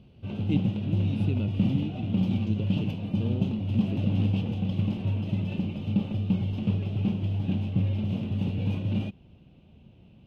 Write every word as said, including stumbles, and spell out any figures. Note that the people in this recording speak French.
Et du coup, il fait ma pub, il me dort chez l'habitant, il me fait dormir chez